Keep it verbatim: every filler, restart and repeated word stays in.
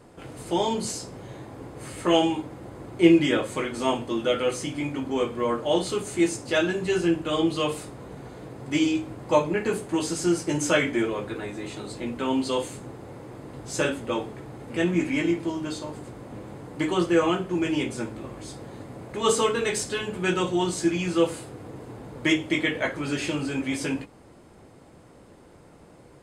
Firms from India, for example, that are seeking to go abroad also face challenges in terms of the cognitive processes inside their organizations, in terms of self-doubt. Can we really pull this off? Because there aren't too many exemplars. To a certain extent, with a whole series of big ticket acquisitions in recent